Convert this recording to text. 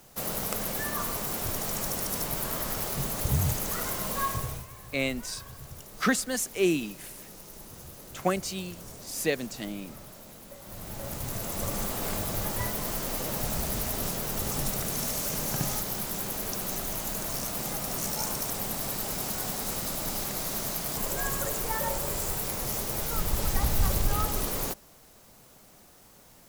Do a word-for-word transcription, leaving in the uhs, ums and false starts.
And Christmas Eve, twenty seventeen.